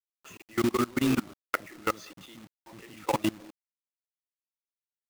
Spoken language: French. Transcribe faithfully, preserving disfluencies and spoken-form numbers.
Hugh Goldwyn à l'University en Californie.